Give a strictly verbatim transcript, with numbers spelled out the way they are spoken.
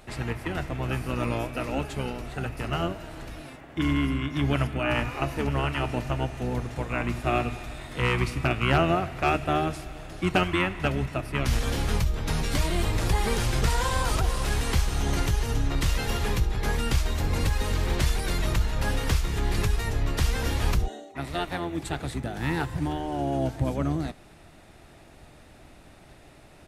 selecciona, estamos dentro de los, de los ocho seleccionados. Y, y bueno, pues hace unos años apostamos por, por realizar eh, visitas guiadas, catas y también degustaciones. Nosotros hacemos muchas cositas, ¿eh? Hacemos, pues bueno...